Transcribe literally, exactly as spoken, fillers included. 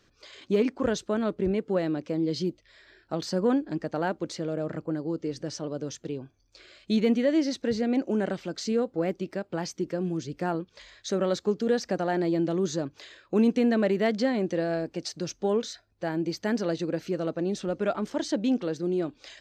I a ell correspon el primer poema que han llegit. El segon, en català, potser l'haureu reconegut, és de Salvador Espriu. Identidades és precisament una reflexió poètica, plàstica, musical, sobre les cultures catalana i andalusa. Un intent de maridatge entre aquests dos pols tan distants a la geografia de la península, però amb força vincles d'unió.